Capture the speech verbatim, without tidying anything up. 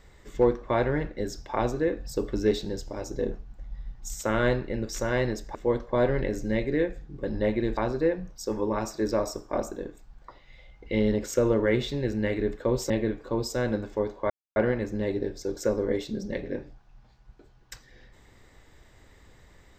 Fourth quadrant is positive, so position is positive. Sign in the sign is fourth quadrant is negative, but negative positive, so velocity is also positive. And acceleration is negative cosine. Negative cosine in the fourth quadrant is negative, so acceleration is negative.